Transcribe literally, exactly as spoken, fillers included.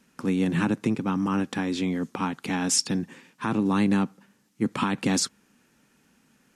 and how to think about monetizing your podcast and how to line up your podcast.